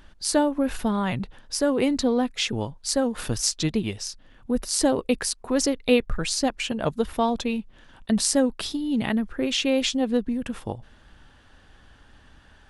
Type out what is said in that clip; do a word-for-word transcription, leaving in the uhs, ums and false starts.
so refined, so intellectual, so fastidious, with so exquisite a perception of the faulty, and so keen an appreciation of the beautiful.